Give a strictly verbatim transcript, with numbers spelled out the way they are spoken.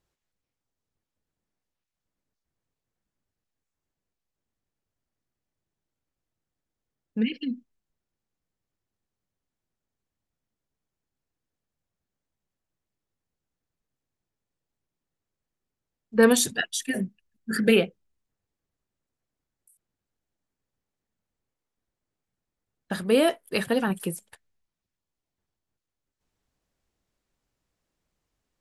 ماشي. ده مش ده مش كذب، تخبية. تخبية يختلف عن الكذب.